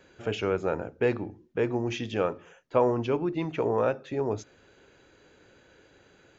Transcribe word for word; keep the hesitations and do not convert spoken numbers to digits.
حرفشو بزنه. بگو بگو موشی جان. تا اونجا بودیم که اومد توی مست...